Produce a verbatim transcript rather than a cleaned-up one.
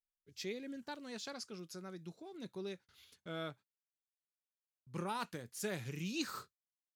Чи елементарно, я ще раз кажу, це навіть духовне, коли е, брате, це гріх